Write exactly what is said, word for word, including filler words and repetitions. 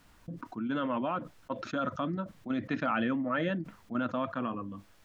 كلنا مع بعض نحط فيها ارقامنا ونتفق على يوم معين ونتوكل على الله.